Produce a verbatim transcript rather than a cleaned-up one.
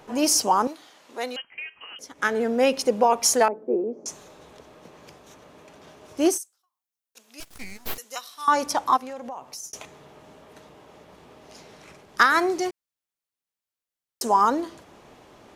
This one, when you and you make the box like this, this is the height of your box. And this one